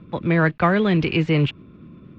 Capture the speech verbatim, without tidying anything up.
Merrick Garland is in